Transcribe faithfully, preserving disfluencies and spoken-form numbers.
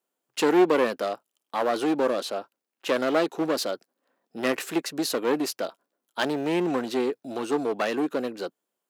पिक्चरूय बरें येता, आवाजूय बरो आसा, चॅनलांय खूब आसात, नॅटफ्लिक्स बी सगळें दिसता, आनी मेन म्हणजे म्हजो मोबायलूय कनॅक्ट जाता.